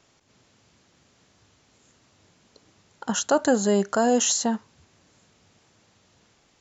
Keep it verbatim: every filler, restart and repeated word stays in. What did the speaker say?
а что ты заикаешься